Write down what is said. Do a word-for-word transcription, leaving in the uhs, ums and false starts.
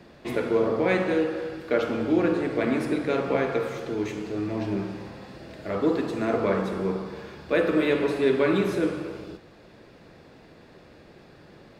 Есть такой арбайтер в каждом городе, по несколько арбайтов, что, в общем-то, можно работать и на арбайте. Вот. Поэтому я после больницы